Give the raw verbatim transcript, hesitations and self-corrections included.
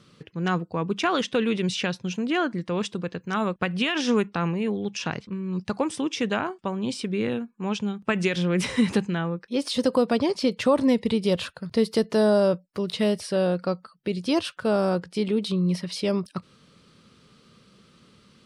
этому навыку обучала, и что людям сейчас нужно делать для того, чтобы этот навык поддерживать там и улучшать. В таком случае, да, вполне себе можно поддерживать этот навык. Есть еще такое понятие черная передержка. То есть это получается как передержка, где люди не совсем